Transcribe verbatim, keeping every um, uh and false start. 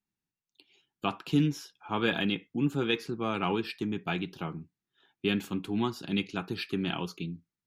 Watkins habe eine „unverwechselbar raue Stimme“ beigetragen, während von Thomas eine glatte Stimme ausging.